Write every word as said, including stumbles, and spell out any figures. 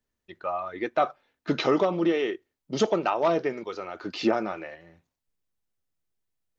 그러니까 이게 딱 그 결과물이 무조건 나와야 되는 거잖아. 그 기한 안에.